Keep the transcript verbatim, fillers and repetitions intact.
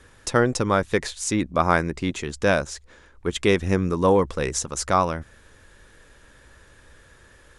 turned to my fixed seat behind the teacher's desk, which gave him the lower place of a scholar.